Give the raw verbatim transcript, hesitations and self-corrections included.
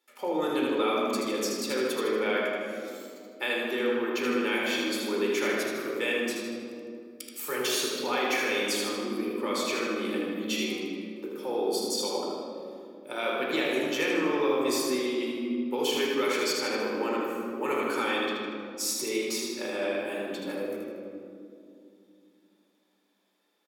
Poland and allow them to get some territory back. And there were German actions where they tried to prevent French supply trains from moving across Germany and reaching the Poles and so on. Uh, but yeah, in general, obviously, Bolshevik Russia is kind of a one of one of a kind state, uh, and uh,